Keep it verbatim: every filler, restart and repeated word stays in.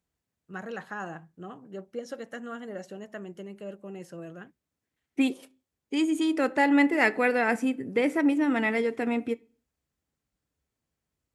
más relajada, ¿no? Yo pienso que estas nuevas generaciones también tienen que ver con eso, ¿verdad? Sí, sí, sí, sí, totalmente de acuerdo. Así, de esa misma manera yo también pienso.